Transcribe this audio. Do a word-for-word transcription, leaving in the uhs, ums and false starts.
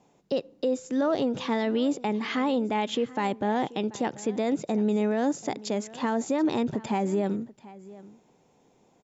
It is low in calories and high in dietary fiber, antioxidants, and minerals such as calcium and potassium.